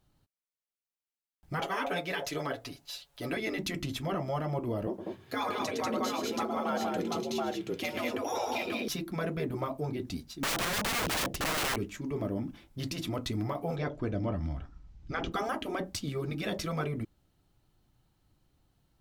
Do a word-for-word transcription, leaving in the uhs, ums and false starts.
Ng'at ma ng'ato nigi ratiro mar tich, kendo yie ni tiyo tich moro amora modwaro, ka orito kendo chik mar bedo ma onge tich. Ng'ato chudo marom gi tich motimo ma onge akweda moro amora. Ng'ato ka ng'ato matiyo nigi ratiro mar yudo